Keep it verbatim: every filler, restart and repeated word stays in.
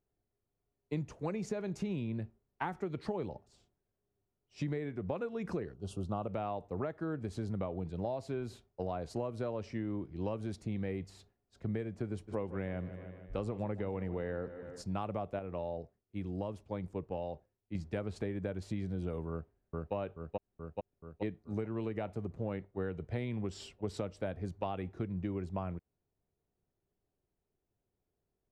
in twenty seventeen after the Troy loss. She made it abundantly clear this was not about the record. This isn't about wins and losses. Elias loves L S U. He loves his teammates. He's committed to this program. Doesn't want to go anywhere. It's not about that at all. He loves playing football. He's devastated that his season is over. But it literally got to the point where the pain was, was such that his body couldn't do what his mind was.